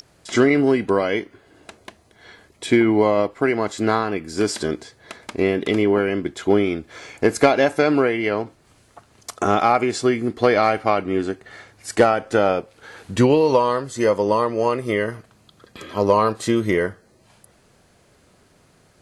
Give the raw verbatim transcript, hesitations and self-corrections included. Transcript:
extremely bright to uh, pretty much non-existent and anywhere in between. It's got F M radio. Uh, obviously you can play iPod music. It's got uh, dual alarms. You have alarm one here, alarm two here.